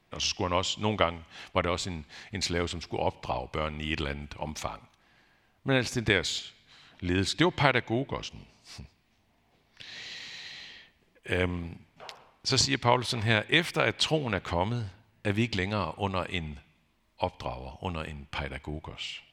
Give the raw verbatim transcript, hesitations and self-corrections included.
Og så skulle han også, nogle gange var det også en, en slave, som skulle opdrage børnene i et eller andet omfang. Men altså det deres ledelse, det var pædagogosen. øhm, så siger Paulus sådan her, efter at troen er kommet, er vi ikke længere under en opdrager, under en pædagogos.